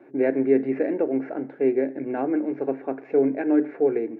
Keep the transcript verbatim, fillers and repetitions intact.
werden wir diese Änderungsanträge im Namen unserer Fraktion erneut vorlegen.